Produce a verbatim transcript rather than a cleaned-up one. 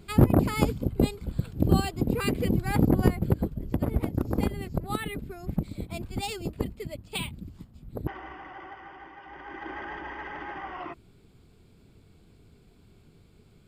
advertisement for the Tracksuit Wrestler that said it's waterproof, and today we put it to the test.